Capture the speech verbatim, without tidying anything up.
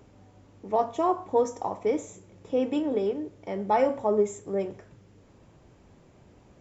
Rochor Post Office Tebing Lane and Biopolis Link